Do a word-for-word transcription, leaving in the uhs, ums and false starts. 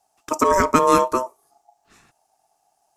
Estaré al pendiente.